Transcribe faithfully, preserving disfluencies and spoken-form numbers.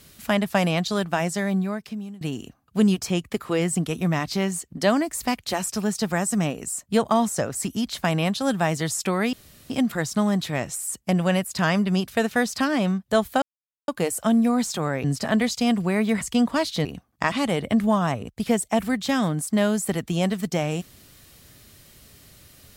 Find a financial advisor in your community. When you take the quiz and get your matches, don't expect just a list of resumes. You'll also see each financial advisor's story and personal interests. And when it's time to meet for the first time, they'll fo- focus on your stories to understand where you're asking questions, headed, and why. Because Edward Jones knows that at the end of the day,